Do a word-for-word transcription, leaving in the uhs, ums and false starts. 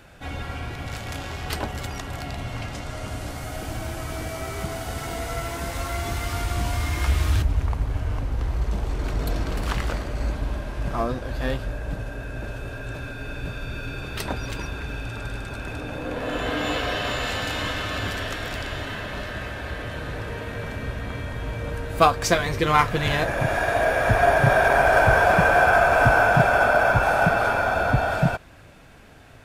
Oh, okay. Fuck, something's gonna happen here.